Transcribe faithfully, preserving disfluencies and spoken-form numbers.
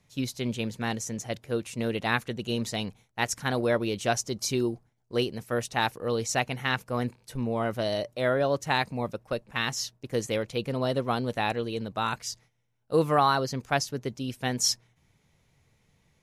Houston, James Madison's head coach, noted after the game, saying that's kind of where we adjusted to late in the first half, early second half, going to more of an aerial attack, more of a quick pass, because they were taking away the run with Adderley in the box. Overall, I was impressed with the defense.